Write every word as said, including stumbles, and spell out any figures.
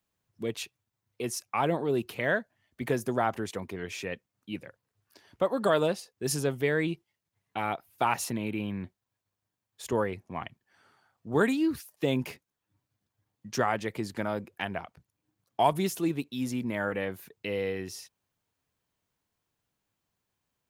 which it's I don't really care because the Raptors don't give a shit either. But regardless, this is a very uh, fascinating storyline. Where do you think Dragic is going to end up? Obviously, the easy narrative is